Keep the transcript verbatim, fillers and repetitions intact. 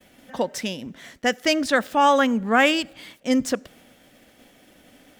team, that things are falling right into